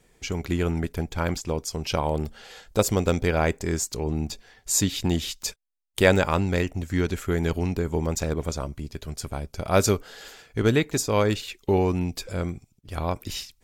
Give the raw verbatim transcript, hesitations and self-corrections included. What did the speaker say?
jonglieren mit den Timeslots und schauen, dass man dann bereit ist und sich nicht gerne anmelden würde für eine Runde, wo man selber was anbietet und so weiter. Also überlegt es euch und ähm, ja, ich